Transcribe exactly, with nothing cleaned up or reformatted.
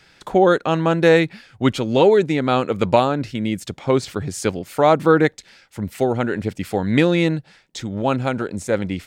court on Monday, which lowered the amount of the bond he needs to post for his civil fraud verdict from four hundred fifty-four million dollars to one hundred seventy